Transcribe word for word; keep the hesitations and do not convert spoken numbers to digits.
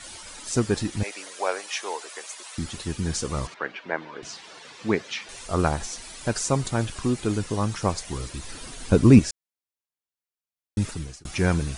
so that it may be well insured against the fugitiveness of our French memories, which, alas, have sometimes proved a little untrustworthy, at least in the infamous of Germany.